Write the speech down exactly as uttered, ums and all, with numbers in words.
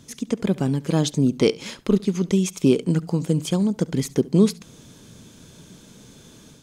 права на гражданите, противодействие на конвенционалната престъпност